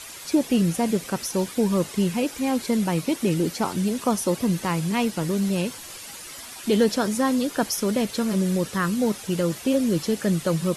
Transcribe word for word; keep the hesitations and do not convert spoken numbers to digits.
Chưa tìm ra được cặp số phù hợp thì hãy theo chân bài viết để lựa chọn những con số thần tài ngay và luôn nhé. Để lựa chọn ra những cặp số đẹp cho ngày mùng một tháng một thì đầu tiên người chơi cần tổng hợp